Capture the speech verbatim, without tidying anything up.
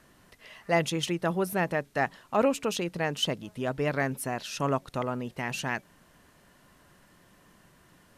Lencsés Rita hozzátette, a rostos étrend segíti a bélrendszer salaktalanítását.